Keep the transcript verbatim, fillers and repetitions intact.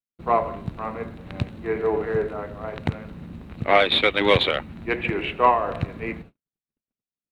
property from it and get it over here at Doc Wright soon. I certainly will, sir. Get you a star if you need